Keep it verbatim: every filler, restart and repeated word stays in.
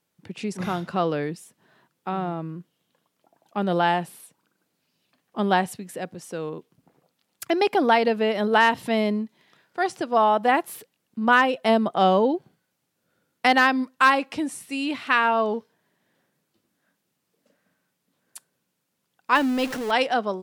Patrice Kahn Colors. Um, on the last, on last week's episode, and making light of it and laughing. First of all, that's my M O, and I'm I can see how I make light of a